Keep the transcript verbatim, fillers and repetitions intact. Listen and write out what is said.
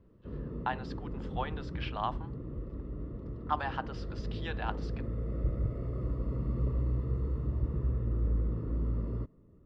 eines guten Freundes geschlafen. Aber er hat es riskiert, er hat es ge